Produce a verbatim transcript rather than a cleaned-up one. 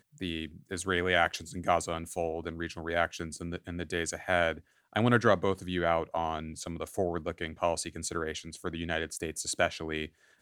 the Israeli actions in Gaza unfold and regional reactions in the in the days ahead. I want to draw both of you out on some of the forward-looking policy considerations for the United States, especially